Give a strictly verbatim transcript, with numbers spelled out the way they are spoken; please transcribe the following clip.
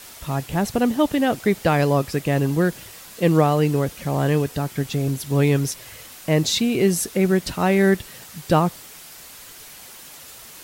podcast, but I'm helping out Grief Dialogues again, and we're in Raleigh, North Carolina with Doctor James Williams, and she is a retired doc.